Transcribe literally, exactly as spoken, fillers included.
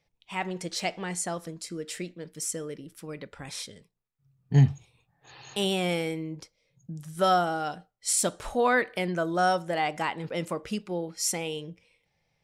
having to check myself into a treatment facility for depression. Mm. And the support and the love that I had gotten, and for people saying,